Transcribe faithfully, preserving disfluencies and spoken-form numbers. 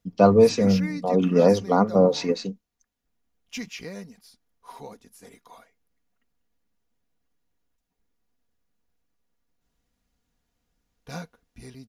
y tal vez en Пишите habilidades праздный бlandas y así. Чеченец ходит за рекой. Так пели